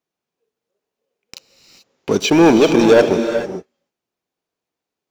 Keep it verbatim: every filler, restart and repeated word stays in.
Почему? Мне приятно.